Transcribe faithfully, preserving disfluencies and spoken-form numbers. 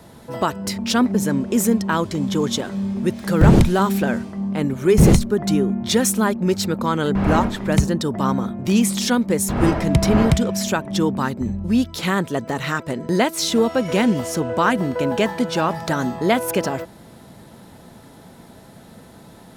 But Trumpism isn't out in Georgia, with corrupt Loeffler and racist Perdue. Just like Mitch McConnell blocked President Obama, these Trumpists will continue to obstruct Joe Biden. We can't let that happen. Let's show up again so Biden can get the job done. Let's get our